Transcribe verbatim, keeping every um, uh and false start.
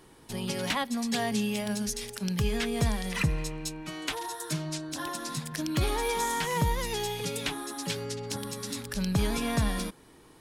When you have nobody else, chameleon, chameleon, chameleon.